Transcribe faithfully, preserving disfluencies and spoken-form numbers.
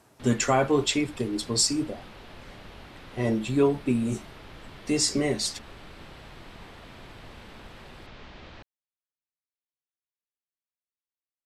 The tribal chieftains will see that, and you'll be dismissed.